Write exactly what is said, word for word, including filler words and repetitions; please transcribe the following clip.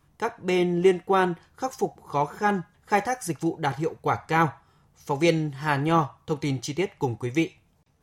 các bên liên quan khắc phục khó khăn, khai thác dịch vụ đạt hiệu quả cao. Phóng viên Hà Nho thông tin chi tiết cùng quý vị.